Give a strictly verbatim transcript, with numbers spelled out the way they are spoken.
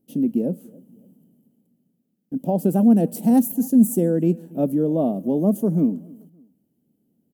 to give. And Paul says, I want to test the sincerity of your love. Well, love for whom?